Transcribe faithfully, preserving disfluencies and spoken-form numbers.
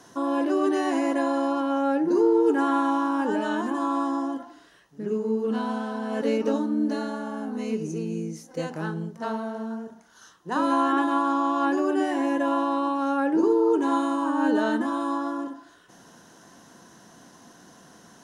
Lunera, luna lanar, luna redonda me hiciste a cantar. Lana, lunera, luna lanar.